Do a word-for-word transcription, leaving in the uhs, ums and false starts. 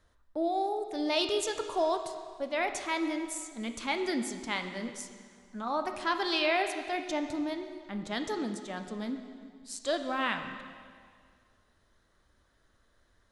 All the ladies of the court with their attendants and attendants' attendants, and all the cavaliers with their gentlemen and gentlemen's gentlemen, stood round.